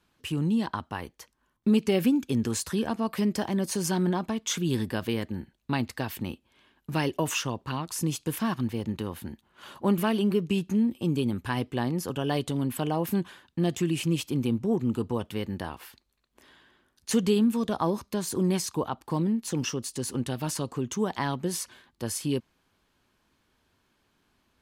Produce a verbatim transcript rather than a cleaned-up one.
Pionierarbeit. Mit der Windindustrie aber könnte eine Zusammenarbeit schwieriger werden, meint Gaffney, weil Offshore-Parks nicht befahren werden dürfen und weil in Gebieten, in denen Pipelines oder Leitungen verlaufen, natürlich nicht in den Boden gebohrt werden darf. Zudem wurde auch das UNESCO-Abkommen zum Schutz des Unterwasserkulturerbes, das hier